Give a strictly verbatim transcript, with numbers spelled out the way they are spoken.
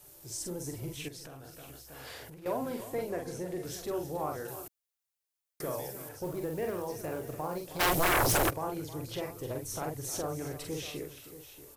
as soon as it hits your stomach. The only thing that goes into distilled water go will be the minerals that the body can't use, the body is rejected outside the cellular tissue.